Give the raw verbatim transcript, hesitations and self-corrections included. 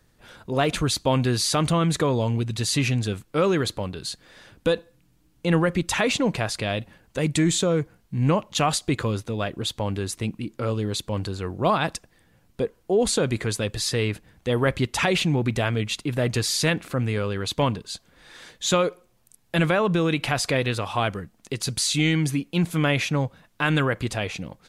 Late responders sometimes go along with the decisions of early responders, but in a reputational cascade, they do so not just because the late responders think the early responders are right, but also because they perceive their reputation will be damaged if they dissent from the early responders. So an availability cascade is a hybrid. It subsumes the informational and the reputational.